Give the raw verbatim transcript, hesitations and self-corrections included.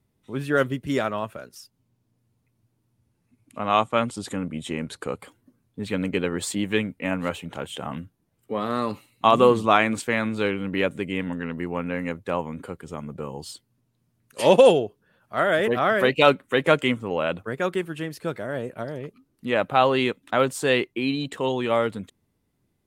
Who's your M V P on offense? On offense, it's going to be James Cook. He's going to get a receiving and rushing touchdown. Wow. All those Lions fans that are going to be at the game are going to be wondering if Dalvin Cook is on the Bills. Oh, all right. Break, all right. Breakout, breakout game for the lad. Breakout game for James Cook. All right. All right. Yeah, probably, I would say eighty total yards and